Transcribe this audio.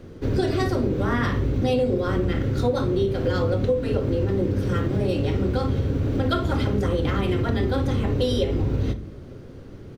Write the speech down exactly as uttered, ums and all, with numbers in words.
คือถ้าสมมติว่าในหนึ่งวันน่ะเขาหวังดีกับเราแล้วพูดประโยคนี้มาหนึ่งครั้งอะไรอย่างเงี้ยมันก็มันก็พอทำใจได้นะวันนั้นก็จะแฮปปี้อ่ะ